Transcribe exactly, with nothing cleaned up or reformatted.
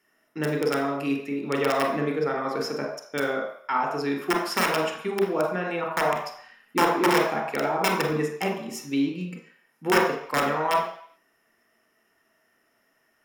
nem igazán a gé té, vagy a, nem igazán az összetett ö, állt az ő fókuszában, csak jó volt, menni akart, jó, jó adták ki a lábam, de hogy ez egész végig volt egy kanyar,